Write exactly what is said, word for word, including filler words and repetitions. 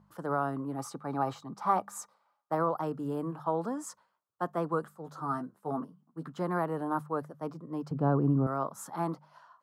for their own, you know, superannuation and tax. They were all A B N holders, but they worked full-time for me. We generated enough work that they didn't need to go anywhere else. And